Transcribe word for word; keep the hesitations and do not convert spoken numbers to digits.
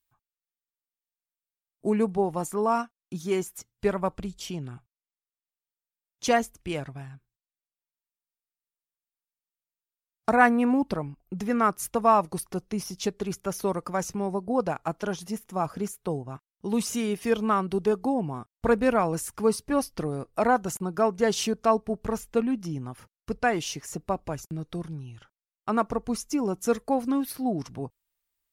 У любого зла есть первопричина. Часть первая. Ранним утром двенадцатого августа тысяча триста сорок восьмого года от Рождества Христова Лусия Фернанду де Гома пробиралась сквозь пеструю, радостно галдящую толпу простолюдинов, пытающихся попасть на турнир. Она пропустила церковную службу